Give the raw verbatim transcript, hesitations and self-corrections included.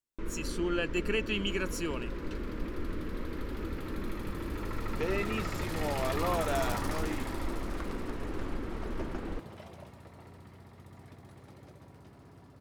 Sul decreto immigrazione. Benissimo, allora noi